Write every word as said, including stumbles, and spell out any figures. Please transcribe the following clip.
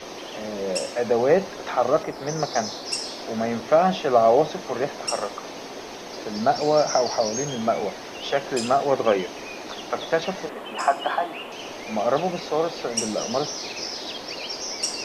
ادوات اتحركت من مكانها وما ينفعش العواصف والرياح تحركها في المأوى او حوالين المأوى، شكل المأوى اتغير. فاكتشفوا ان في حد حي، لما قربوا بالصور بالاقمار